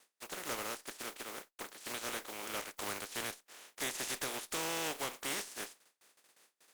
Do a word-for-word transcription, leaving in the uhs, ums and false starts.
Entonces la verdad es que sí lo quiero ver, porque sí me sale como de las recomendaciones que dice, si te gustó One Piece,